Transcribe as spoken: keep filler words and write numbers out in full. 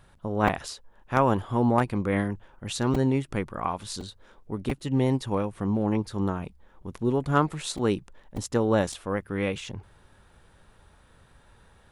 Alas, how unhomelike and barren are some of the newspaper offices where gifted men toil from morning till night, with little time for sleep and still less for recreation.